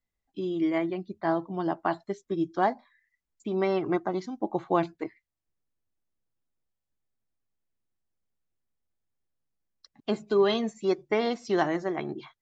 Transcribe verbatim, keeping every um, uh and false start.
y le hayan quitado como la parte espiritual, sí me, me parece un poco fuerte. Estuve en siete ciudades de la India.